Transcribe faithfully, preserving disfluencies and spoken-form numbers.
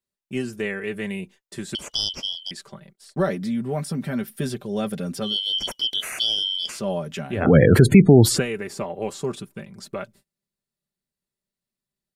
is there, if any, to support these claims? Right. You'd want some kind of physical evidence other than saw a giant yeah. wave. Because people say they saw all sorts of things, but